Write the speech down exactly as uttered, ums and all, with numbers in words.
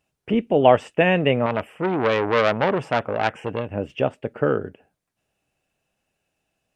People are standing on a freeway where a motorcycle accident has just occurred.